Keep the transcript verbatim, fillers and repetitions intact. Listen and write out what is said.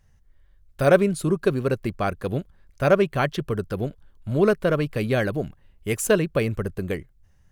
தரவின் சுருக்க விவரத்தைப் பார்க்கவும், தரவைக் காட்சிப்படுத்தவும், மூலத் தரவைக் கையாளவும் எக்ஸலைப் பயன்படுத்துங்கள்.